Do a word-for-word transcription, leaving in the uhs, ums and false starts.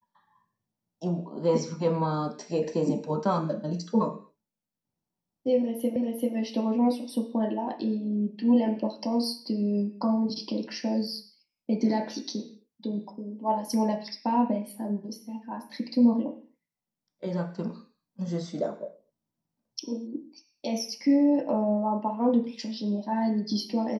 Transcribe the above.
reste vraiment très, très important dans l'histoire. C'est vrai, c'est vrai, c'est vrai. Je te rejoins sur ce point-là et d'où l'importance de, quand on dit quelque chose, et de l'appliquer. Donc euh, voilà, si on ne l'applique pas, ben, ça ne sert à strictement rien. Exactement, je suis d'accord. Est-ce que, euh, en parlant de culture générale et d'histoire,